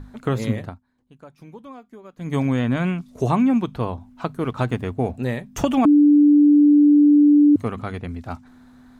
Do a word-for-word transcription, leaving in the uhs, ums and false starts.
그렇습니다. 예. 그러니까 중고등학교 같은 경우에는 고학년부터 학교를 가게 되고 네. 초등학교를 가게 됩니다.